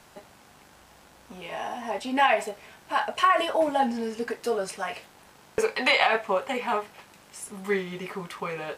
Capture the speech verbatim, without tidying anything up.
Yeah, how do you know? So, apparently all Londoners look at dollars like... At the airport they have really cool toilets.